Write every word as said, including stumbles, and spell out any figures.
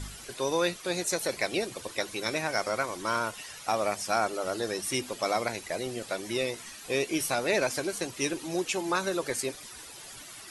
todo esto es ese acercamiento, porque al final es agarrar a mamá, abrazarla, darle besitos, palabras de cariño también, eh, y saber, hacerle sentir mucho más de lo que siempre